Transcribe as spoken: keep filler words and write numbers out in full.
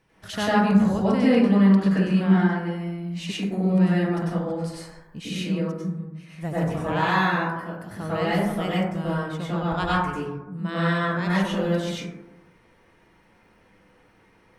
עכשיו עם פחות התבוננות קדימה לשיקום ומטרות אישיות. ואת יכולה ככה אולי לפרט במישור הפרקטי, מה האפשרויות